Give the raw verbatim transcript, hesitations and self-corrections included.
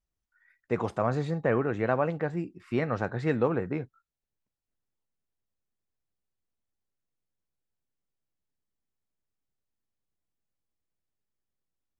Te costaban sesenta euros y ahora valen casi cien, o sea, casi el doble, tío.